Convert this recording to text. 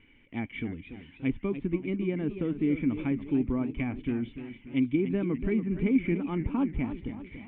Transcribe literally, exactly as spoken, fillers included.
Actually, I spoke to the Indiana Association of High School Broadcasters and gave them a presentation on podcasting.